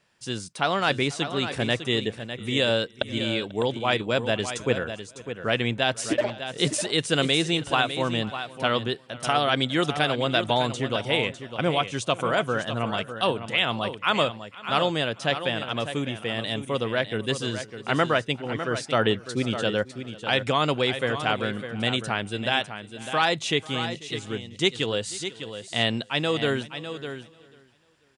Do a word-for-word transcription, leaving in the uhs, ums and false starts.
is Tyler and I basically connected via the World Wide Web that is Twitter, right? I mean, that's it's it's an amazing platform. And Tyler, Tyler, I mean, you're the kind of one that volunteered, like, hey, I've been watching your stuff forever, and then I'm like, oh, damn, like I'm a not only am I a tech fan, I'm a foodie fan. And for the record, this is I remember I think when we first started tweeting each other, I had gone to Wayfair Tavern many times, and that fried chicken is ridiculous. And I know there's I know there's